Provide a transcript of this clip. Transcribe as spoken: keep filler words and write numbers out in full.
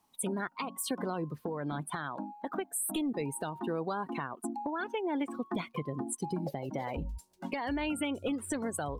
Getting that extra glow before a night out, a quick skin boost after a workout, or adding a little decadence to duvet day. Get amazing instant results